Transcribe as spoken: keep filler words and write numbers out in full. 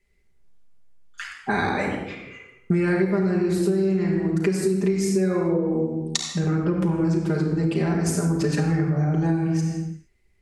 Ay, mira que cuando yo estoy en el mood que estoy triste o de pronto por una situación de que ah, esta muchacha me va a hablar,